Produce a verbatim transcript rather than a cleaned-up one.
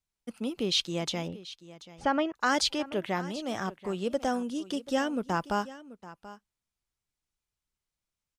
میں پیش کیا جائے۔ سامعین، آج کے پروگرام میں میں آپ کو یہ بتاؤں گی کہ کیا موٹاپا